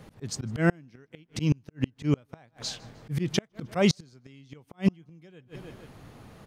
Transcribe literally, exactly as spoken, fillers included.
It's the Behringer eighteen thirty-two F X. If you check the prices of these, you'll find you can get it